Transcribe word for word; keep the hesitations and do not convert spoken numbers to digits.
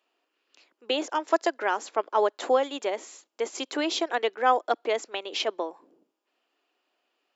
Based on photographs from our tour leaders, the situation on the ground appears manageable.